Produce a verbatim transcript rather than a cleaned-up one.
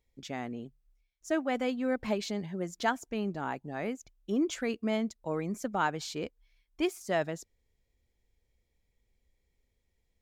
journey. So whether you're a patient who has just been diagnosed, in treatment or in survivorship, this service